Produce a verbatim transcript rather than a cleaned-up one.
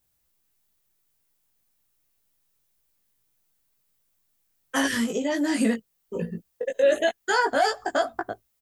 あ、いらないな。